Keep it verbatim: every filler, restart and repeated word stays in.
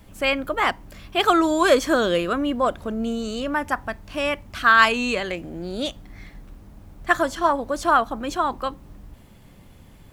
เส้นก็แบบให้เขารู้เฉยๆว่ามีบทคนนี้มาจากประเทศไทยอะไรอย่างนี้ถ้าเขาชอบเขาก็ชอบเขาไม่ชอบก็